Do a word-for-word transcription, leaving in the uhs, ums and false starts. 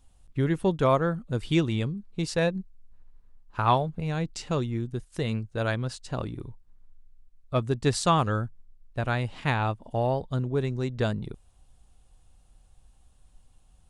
"Beautiful daughter of Helium," he said, "how may I tell you the thing that I must tell you, of the dishonor that I have all unwittingly done you?"